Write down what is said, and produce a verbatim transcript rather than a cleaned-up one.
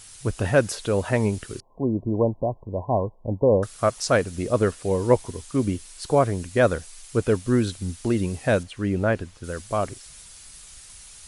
With the head still hanging to his sleeve, he went back to the house, and there caught sight of the other four Rokurokubi squatting together, with their bruised and bleeding heads reunited to their bodies.